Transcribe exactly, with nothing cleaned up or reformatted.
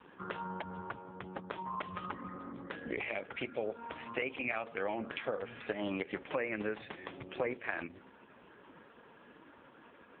We have people staking out their own turf, saying if you play in this playpen,